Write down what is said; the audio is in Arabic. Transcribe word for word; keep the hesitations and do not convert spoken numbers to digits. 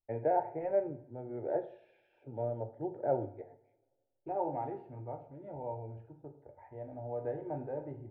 يعني ده احيانا ما بيبقاش م- مطلوب قوي يعني. لا هو معلش ما تزعلش مني، هو هو مش قصة أحيانا، هو دايما ده